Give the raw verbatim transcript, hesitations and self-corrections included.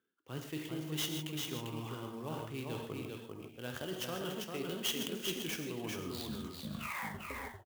باید فکر باشیم که یار و همراه پیدا کنیم. بالاخره چهار نفر پیدا میشه که فکرشون به اون روز.